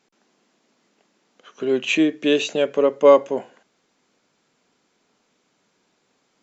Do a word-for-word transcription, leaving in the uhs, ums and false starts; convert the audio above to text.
включи песня про папу